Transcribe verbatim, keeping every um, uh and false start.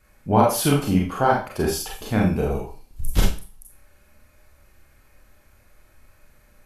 Watsuki practiced kendo.